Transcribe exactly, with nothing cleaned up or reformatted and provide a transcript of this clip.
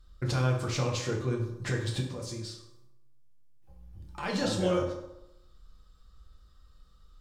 Time for Sean Strickland, Dricus Du Plessis. I just want to.